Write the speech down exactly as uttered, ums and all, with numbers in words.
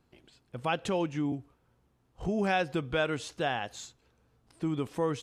If I told you who has the better stats through the first